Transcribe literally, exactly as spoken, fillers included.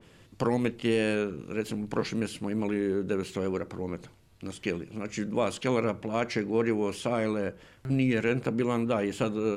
Promet je, recimo u prošlom mjesecu smo imali devetsto eura prometa na skeli. Znači dva skelera, plaće, gorivo, sajle, nije rentabilan, da, i sad